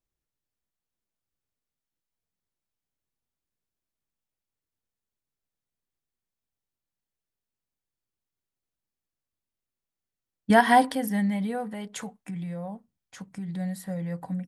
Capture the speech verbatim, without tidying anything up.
Ya herkes öneriyor ve çok gülüyor. Çok güldüğünü söylüyor. Komik